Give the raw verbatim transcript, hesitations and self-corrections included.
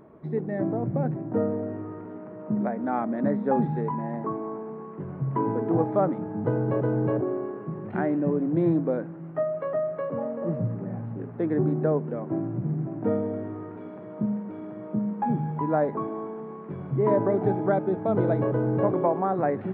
Sit there, bro, fuck it. Like, nah, man, that's your shit, man. But do it for me. I ain't know what he mean, but I think it'd be dope, though. He like, yeah, bro, just rap it for me. Like, talk about my life.